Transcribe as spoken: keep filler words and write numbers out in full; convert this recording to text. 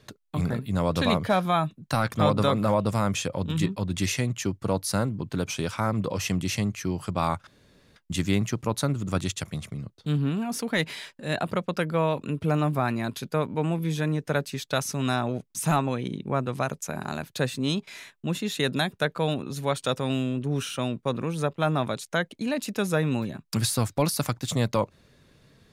Okay. I, i naładowałem. Czyli kawa. Tak, naładowałem, naładowałem się od, mhm. od dziesięć procent, bo tyle przejechałem, do osiemdziesiąt chyba dziewięć procent w dwadzieścia pięć minut. Mhm. No słuchaj, a propos tego planowania, czy to, bo mówisz, że nie tracisz czasu na samej ładowarce, ale wcześniej musisz jednak taką, zwłaszcza tą dłuższą podróż zaplanować, tak? Ile ci to zajmuje? Wiesz co, w Polsce faktycznie to